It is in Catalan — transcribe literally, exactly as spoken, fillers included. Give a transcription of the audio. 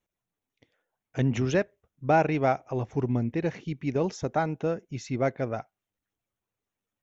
En Josep va arribar a la Formentera hippy dels setanta i s'hi va quedar.